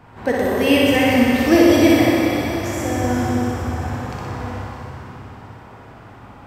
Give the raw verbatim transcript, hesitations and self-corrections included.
But the leaves are completely different.